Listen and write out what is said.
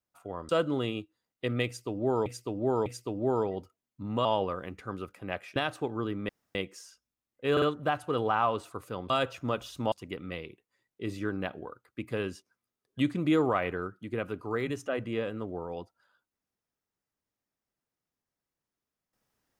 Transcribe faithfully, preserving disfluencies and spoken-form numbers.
platform, suddenly it makes the world, makes the world, makes the world smaller in terms of connection. That's what really makes, it, that's what allows for films much, much smaller to get made, is your network. Because you can be a writer, you can have the greatest idea in the world,